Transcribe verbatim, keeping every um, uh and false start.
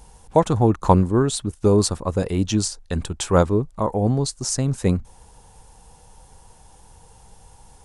or to hold converse with those of other ages and to travel are almost the same thing.